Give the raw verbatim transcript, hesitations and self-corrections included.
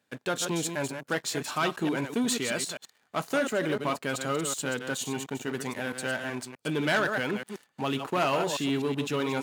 a Dutch news and Brexit haiku enthusiast, our third regular podcast host, uh, Dutch news contributing editor and an American, Molly Quell. She will be joining us